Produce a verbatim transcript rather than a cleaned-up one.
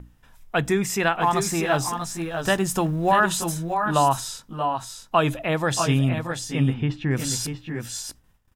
I do see that. I honestly, do see as, honestly as that is the worst, is the worst loss, loss I've ever seen, I've ever seen in the history of in the history of